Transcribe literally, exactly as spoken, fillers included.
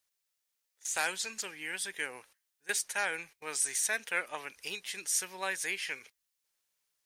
Thousands of years ago, this town was the center of an ancient civilization.